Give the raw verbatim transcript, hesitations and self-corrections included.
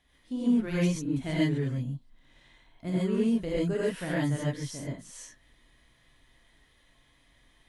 He embraced me tenderly, and we've been good friends ever since.